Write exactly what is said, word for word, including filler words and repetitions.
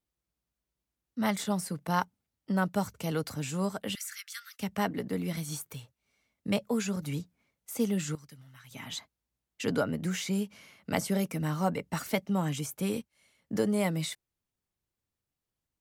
Malchance ou pas, n'importe quel autre jour, je serais bien incapable de lui résister. Mais aujourd'hui, c'est le jour de mon mariage. Je dois me doucher, m'assurer que ma robe est parfaitement ajustée, donner à mes cheveux